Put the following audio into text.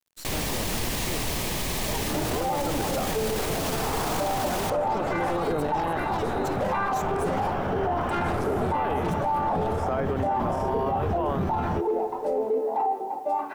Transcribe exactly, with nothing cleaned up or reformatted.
サイドになります。